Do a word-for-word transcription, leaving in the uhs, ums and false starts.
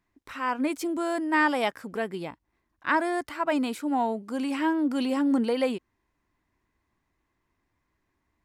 फारनैथिंबो नालाया खोबग्रा गैया आरो थाबायनाय समाव गोलैहां गोलैहां मोनलायलायो!